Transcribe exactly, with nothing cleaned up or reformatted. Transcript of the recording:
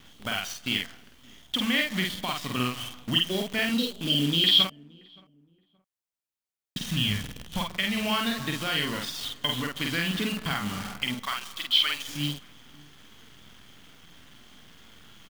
Bastille. To make this possible, we opened nomination for anyone desirous of representing P A M in constituency